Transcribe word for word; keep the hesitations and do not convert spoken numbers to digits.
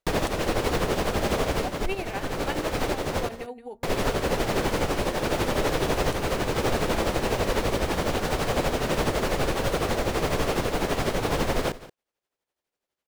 Opira mane ne owuok